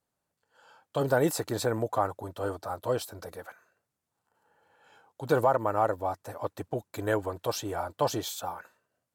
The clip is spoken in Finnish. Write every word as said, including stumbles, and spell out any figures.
Toimitaan itsekin sen mukaan, kuin toivotaan toisten tekevän. Kuten varmaan arvaatte, otti pukki neuvon tosiaan tosissaan.